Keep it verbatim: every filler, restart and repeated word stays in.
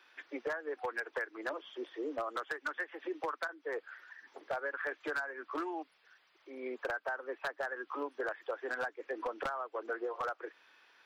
de poner términos, sí, sí, no, no sé, no sé si es importante saber gestionar el club y tratar de sacar el club de la situación en la que se encontraba cuando él llegó a la presidencia